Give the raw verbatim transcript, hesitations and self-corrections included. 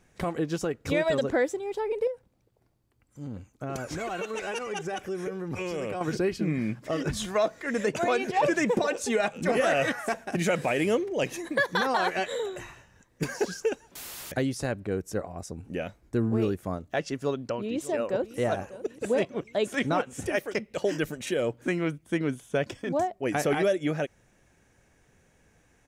it just like. You remember the like, person you were talking to? Mm. Uh, no, I don't. I don't exactly remember much of the conversation. Uh, drunk, or did they punch? Did they punch you afterwards? Yeah. Did you try biting them? Like no. I, I, it's just, I used to have goats. They're awesome. Yeah, they're Wait. really fun. Actually, I feel like donkey. You used to have goats? Yeah. Wait, like thing not different, whole different show. Thing was thing was second. What? Wait, so I, you had you had.